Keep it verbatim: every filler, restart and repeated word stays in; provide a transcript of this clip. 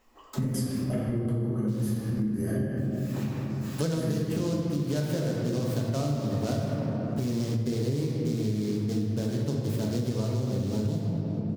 Explicarte un poco creo que es lo ideal. Bueno, de hecho, ya se arregló, se acaban de mudar y me enteré que el perrito que se había llevado de nuevo